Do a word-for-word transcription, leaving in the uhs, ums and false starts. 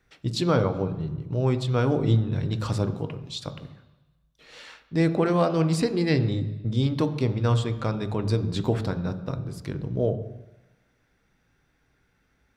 いちまいは本人に、もういちまいを院内に飾ることにしたという。で、これはあのにせんにねんに議員特権見直しの一環でこれ全部自己負担になったんですけれども、